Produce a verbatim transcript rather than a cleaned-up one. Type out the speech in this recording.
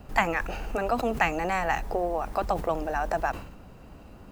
แต่งอ่ะมันก็คงแต่งแน่ๆแหละกูก็ตกลงไปแล้วแต่แบบ